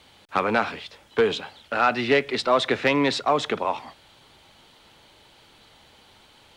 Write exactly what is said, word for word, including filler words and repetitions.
Habe Nachricht. Böse. Radijek ist aus Gefängnis ausgebrochen.